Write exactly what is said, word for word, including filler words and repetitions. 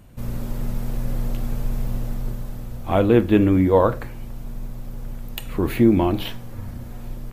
I lived in New York for a few months.